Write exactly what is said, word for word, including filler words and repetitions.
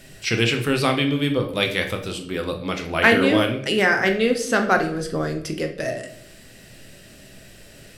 tradition for a zombie movie, but like I thought this would be a much lighter I knew, one. Yeah, I knew somebody was going to get bit.